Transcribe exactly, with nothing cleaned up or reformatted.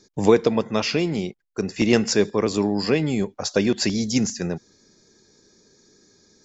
В этом отношении Конференция по разоружению остается единственным